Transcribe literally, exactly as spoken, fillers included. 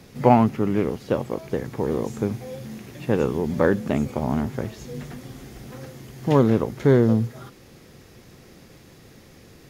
bonked her little self up there. Poor little Pooh. She had a little bird thing fall on her face. Poor little Pooh.